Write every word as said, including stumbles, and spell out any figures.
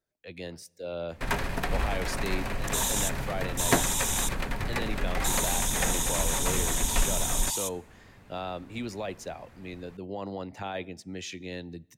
against uh, Ohio State in, in that Friday night, and then he bounces back twenty-four hours later gets shut out. So um, he was lights out. I mean, the the one one tie against Michigan, the